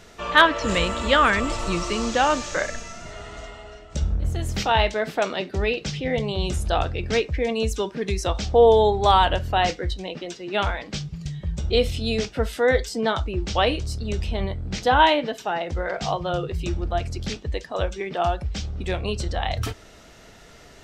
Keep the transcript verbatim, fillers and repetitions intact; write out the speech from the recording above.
How to make yarn using dog fur. This is fiber from a Great Pyrenees dog. A Great Pyrenees will produce a whole lot of fiber to make into yarn. If you prefer it to not be white, you can dye the fiber, although if you would like to keep it the color of your dog, you don't need to dye it.